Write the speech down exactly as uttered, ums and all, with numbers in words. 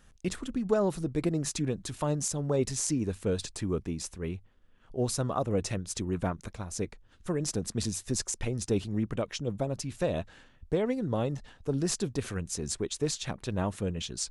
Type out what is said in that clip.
It would be well for the beginning student to find some way to see the first two of these three, or some other attempts to revamp the classic, for instance Missus Fisk's painstaking reproduction of Vanity Fair, bearing in mind the list of differences which this chapter now furnishes.